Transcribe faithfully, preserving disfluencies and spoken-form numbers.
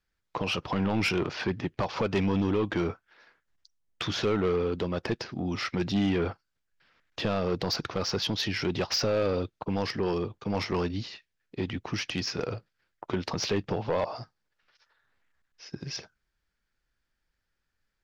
quand j'apprends une langue, je fais des, parfois des monologues euh, tout seul euh, dans ma tête, où je me dis, euh, tiens, euh, dans cette conversation, si je veux dire ça, euh, comment je l'aurais, comment je l'aurais dit? Et du coup, j'utilise euh, Google Translate pour voir. C'est- c'est-